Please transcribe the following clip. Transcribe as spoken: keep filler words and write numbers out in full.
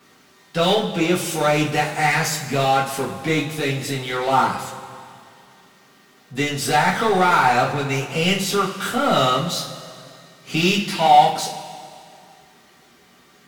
Don't be afraid to ask God for big things in your life. Then Zechariah, when the answer comes, he talks